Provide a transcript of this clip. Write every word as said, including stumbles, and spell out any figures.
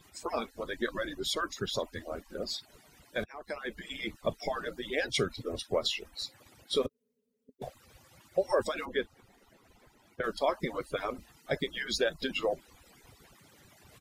front when they get ready to search for something like this? And how can I be a part of the answer to those questions? So, or if I don't get there talking with them, I can use that digital